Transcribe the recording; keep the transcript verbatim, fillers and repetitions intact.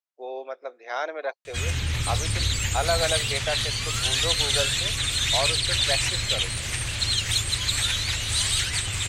को मतलब ध्यान में रखते हुए अभी तुम अलग अलग डेटा सेट को ढूंढो गूगल से और उस पर प्रैक्टिस करो।